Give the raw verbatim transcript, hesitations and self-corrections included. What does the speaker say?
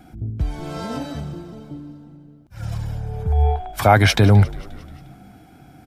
Fragestellung: